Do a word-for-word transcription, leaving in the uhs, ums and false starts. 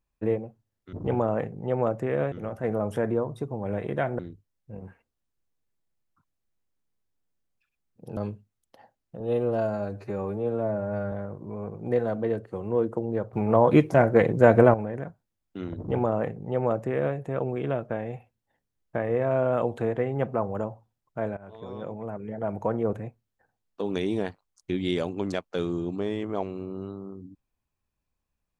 lên ấy. Ừ. nhưng mà nhưng mà thế Ừ. nó thành lòng xe điếu chứ không phải là ít ăn đâu. Ừ. Ừ. Nằm. Nên là kiểu như là nên là bây giờ kiểu nuôi công nghiệp nó ít ra cái ra cái lòng đấy lắm. Ừ. nhưng mà nhưng mà thế thế ông nghĩ là cái cái ờ, ông thế đấy nhập lòng ở đâu, hay là kiểu như Ờ, ông làm nên làm có nhiều thế? tôi nghĩ nè, kiểu gì ông cũng nhập từ mấy mấy ông